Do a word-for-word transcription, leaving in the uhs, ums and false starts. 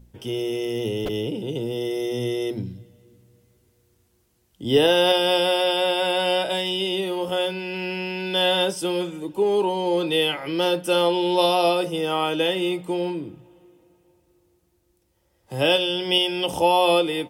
يا أيها الناس اذكروا نعمة الله عليكم هل من خالق